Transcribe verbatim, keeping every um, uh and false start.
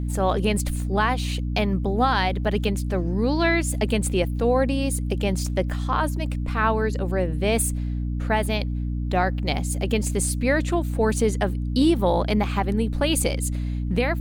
against flesh and blood, but against the rulers, against the authorities, against the cosmic powers over this present darkness, against the spiritual forces of evil in the heavenly places. Therefore,